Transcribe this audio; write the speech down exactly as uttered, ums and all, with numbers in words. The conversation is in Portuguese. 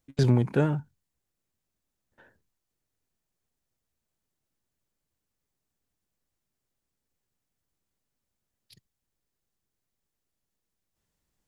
Fiz muita.